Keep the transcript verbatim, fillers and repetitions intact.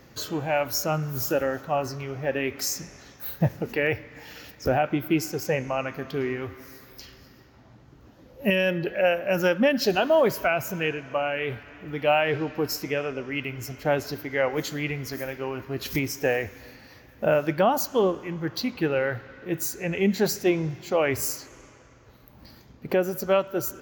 who have sons that are causing you headaches. Okay? So happy Feast of Saint Monica to you. And uh, as I've mentioned, I'm always fascinated by the guy who puts together the readings and tries to figure out which readings are going to go with which feast day. Uh, the Gospel in particular, it's an interesting choice because it's about this,